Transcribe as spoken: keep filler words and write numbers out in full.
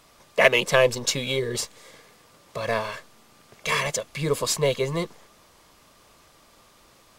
that many times in two years. But, uh, God, that's a beautiful snake, isn't it?